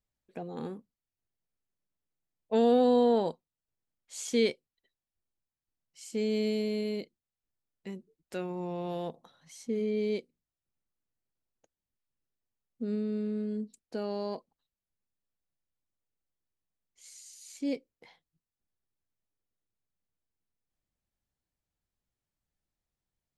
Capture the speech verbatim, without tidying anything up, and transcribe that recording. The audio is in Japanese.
かな。おお、し、し、えっと、し、うーんと、し、